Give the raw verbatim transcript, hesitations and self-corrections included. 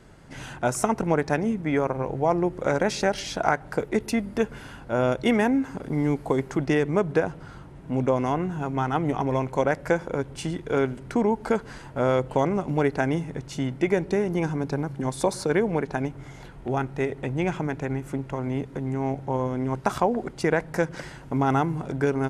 centre Mauritanie bi yor wàllub recherche ak étude humaine ñu koy tuddee Mabda mu doonoon maanaam ñu amaloon ko rek ci turuk kon Mauritanie ci diggante ñi nga xamante ne ñoo sos réew Mauritanie wante ñi nga xamante ni fu ñu toll nii ñoo ñoo taxaw ci rek maanaam gën a